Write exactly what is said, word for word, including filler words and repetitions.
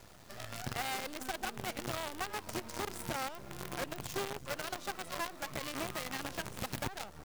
آه اللي صدمني انه ما عطيت فرصه انه تشوف انه انا شخص حافظه كلماتها، يعني انا شخص بحضرها،